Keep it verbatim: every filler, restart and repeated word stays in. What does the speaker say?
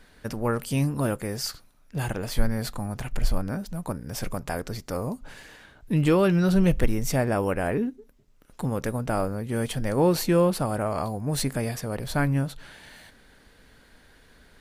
networking o lo que es las relaciones con otras personas, ¿no? Con hacer contactos y todo. Yo, al menos en mi experiencia laboral, como te he contado, ¿no? Yo he hecho negocios, ahora hago música ya hace varios años.